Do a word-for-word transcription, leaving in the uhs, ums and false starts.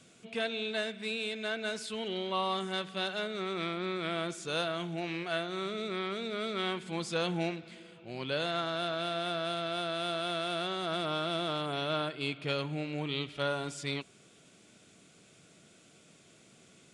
كالذين نسوا الله فأنساهم أنفسهم أولئك هم الفاسقون.